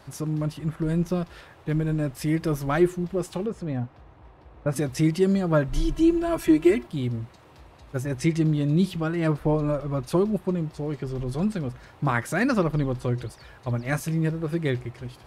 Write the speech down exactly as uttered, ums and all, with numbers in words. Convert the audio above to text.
so manche Influencer, der mir dann erzählt, dass Y-Food was Tolles wäre. Das erzählt ihr mir, weil die dem dafür Geld geben. Das erzählt ihr mir nicht, weil er vor einer Überzeugung von dem Zeug ist oder sonst irgendwas. Mag sein, dass er davon überzeugt ist, aber in erster Linie hat er dafür Geld gekriegt.